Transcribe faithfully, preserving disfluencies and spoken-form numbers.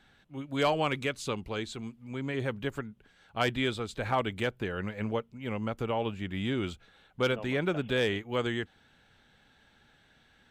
we, we all want to get someplace, and we may have different ideas as to how to get there and, and what, you know, methodology to use. But at no, the end of the day, whether you're